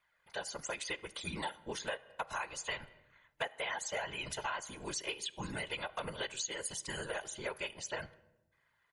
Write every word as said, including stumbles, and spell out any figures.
der som for eksempel Kina, Rusland og Pakistan, hvad deres særlige interesse i U S A's udmeldinger om en reduceret tilstedeværelse i Afghanistan.